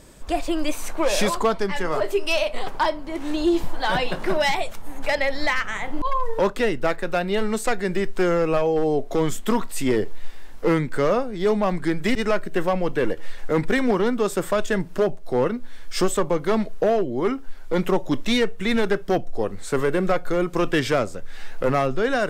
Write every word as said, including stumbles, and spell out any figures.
getting this squirrel and putting it underneath like where it's gonna land. Ok, dacă Daniel nu s-a gândit uh, la o construcție încă, eu m-am gândit la câteva modele. În primul rând o să facem popcorn și o să băgăm oul într-o cutie plină de popcorn, să vedem dacă îl protejează. În al doilea